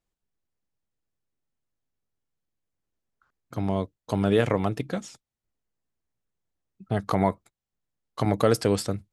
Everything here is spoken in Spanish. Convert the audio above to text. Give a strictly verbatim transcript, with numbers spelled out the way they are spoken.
Como comedias románticas. Ah, como, como cuáles te gustan.